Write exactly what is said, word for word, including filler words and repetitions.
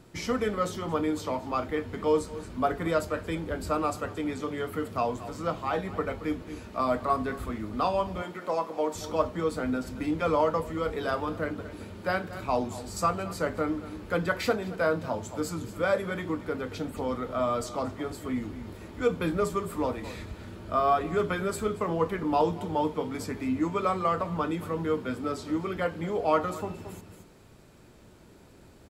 You should invest your money in stock market because Mercury aspecting and Sun aspecting is on your fifth house. This is a highly productive uh, transit for you. Now I'm going to talk about Scorpio ascendants, being a lot of your eleventh and tenth house. Sun and Saturn conjunction in tenth house. This is very very good conjunction for uh, Scorpions for you. Your business will flourish. Uh, your business will promote it mouth to mouth publicity. You will earn a lot of money from your business. You will get new orders from